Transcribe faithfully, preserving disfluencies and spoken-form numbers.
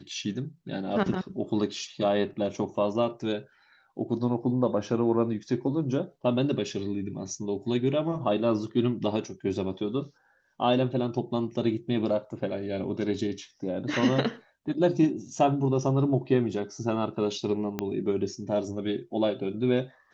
kişiydim. Yani artık okuldaki şikayetler çok fazla arttı ve okuduğun okulun da başarı oranı yüksek olunca tam ben de başarılıydım aslında okula göre ama haylazlık yönüm daha çok göze batıyordu. Ailem falan toplantılara gitmeyi bıraktı falan yani o dereceye çıktı yani. Sonra dediler ki sen burada sanırım okuyamayacaksın. Sen arkadaşlarından dolayı böylesin tarzında bir olay döndü ve